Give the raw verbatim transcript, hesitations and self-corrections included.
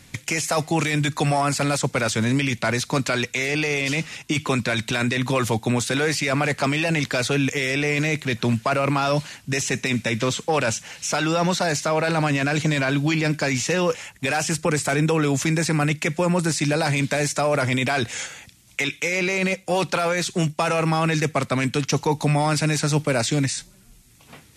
qué está ocurriendo y cómo avanzan las operaciones militares contra el E L N y contra el Clan del Golfo. Como usted lo decía, María Camila, en el caso del E L N decretó un paro armado de setenta y dos horas. Saludamos a esta hora de la mañana al general William Caicedo. Gracias por estar en W Fin de Semana. ¿Y qué podemos decirle a la gente a esta hora, general? El E L N, otra vez un paro armado en el departamento del Chocó. ¿Cómo avanzan esas operaciones?